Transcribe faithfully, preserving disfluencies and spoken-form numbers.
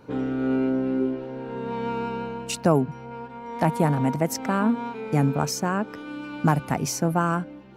Čtou Tatiana Medvecká, Jan Vlasák, Marta Isová,